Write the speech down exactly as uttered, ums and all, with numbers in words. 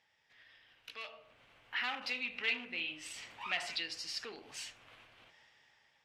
But how do we bring these messages to schools?